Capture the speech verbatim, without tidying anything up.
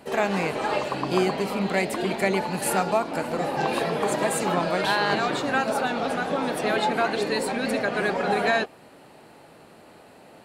страны. И это фильм про этих великолепных собак, которых, в общем, спасибо вам большое. Я очень рада с вами познакомиться. Я очень рада, что есть люди, которые продвигают